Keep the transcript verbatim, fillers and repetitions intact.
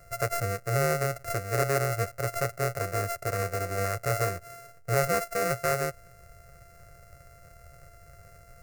Stačí umělý před výrobou ze zprostředků pro boj s koronavirovým nákazou.